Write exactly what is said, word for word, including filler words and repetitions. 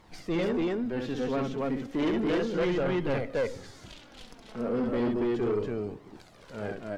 sixteen, verses one to fifteen. Let's read the text. Uh, we'll be able to, to uh,